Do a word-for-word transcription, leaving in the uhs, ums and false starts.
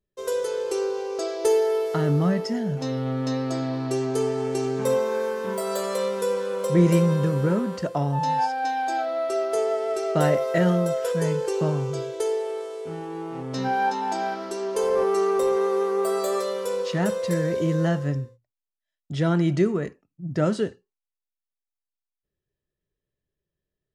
I'm Mardell, reading The Road to Oz by L. Frank Baum. Chapter eleven. Johnny Dooit Does It.